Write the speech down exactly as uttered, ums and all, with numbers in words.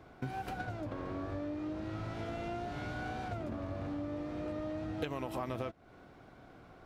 Immer noch anderthalb.